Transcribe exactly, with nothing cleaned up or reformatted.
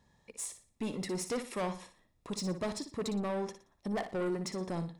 It's beaten to a stiff froth, put in a buttered pudding mould and let boil until done.